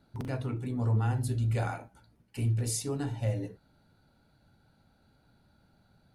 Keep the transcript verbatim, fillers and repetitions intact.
Ha pubblicato il primo romanzo di Garp, che impressiona Hele.